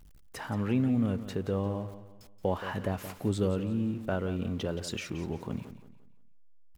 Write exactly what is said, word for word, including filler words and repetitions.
تمرین اون ابتدا با هدف گذاری برای این جلسه شروع بکنیم.